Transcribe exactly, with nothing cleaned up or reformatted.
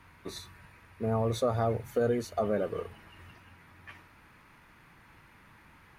These may also have ferries available.